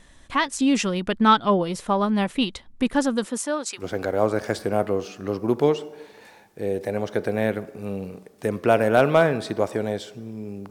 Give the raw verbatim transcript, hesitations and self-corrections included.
Cats usually, but not always, fall on their feet because of the facility. Los encargados de gestionar los, los grupos eh, tenemos que tener mm, templar el alma en situaciones mm,